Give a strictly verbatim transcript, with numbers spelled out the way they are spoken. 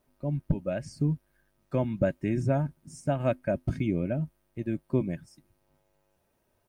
Campobasso, Gambattesa, Saracapriola et de Commercy.